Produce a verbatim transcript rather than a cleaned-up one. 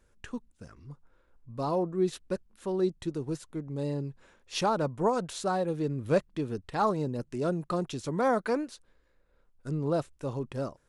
took them, bowed respectfully to the whiskered man, shot a broadside of invective Italian at the unconscious Americans, and left the hotel.